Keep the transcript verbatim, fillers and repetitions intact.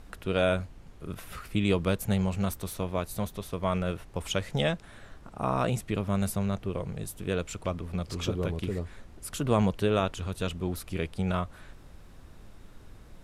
które w chwili obecnej można stosować, są stosowane powszechnie, a inspirowane są naturą. Jest wiele przykładów w naturze skrzydła takich. Motyla. Skrzydła motyla, czy chociażby łuski rekina.